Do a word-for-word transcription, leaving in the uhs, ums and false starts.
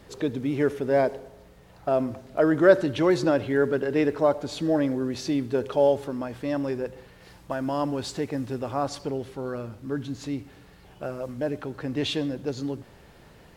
It's good to be here for that. Um, I regret that Joy's not here, but at eight o'clock this morning we received a call from my family that my mom was taken to the hospital for an emergency uh, medical condition that doesn't look